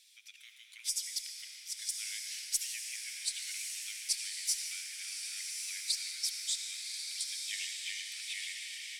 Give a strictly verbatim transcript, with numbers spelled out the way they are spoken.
A teď jako konec celý spektrumatické snahy z té jedné hry prostě vyrobil tak co nejvíc nové ideálně nějaký live servis způsobem prostě těžit, těžit a těžit.